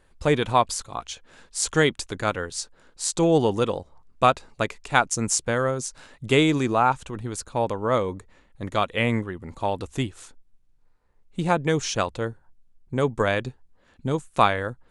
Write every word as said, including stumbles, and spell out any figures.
played at hopscotch, scraped the gutters, stole a little, but, like cats and sparrows, gaily laughed when he was called a rogue, and got angry when called a thief. He had no shelter, no bread, no fire,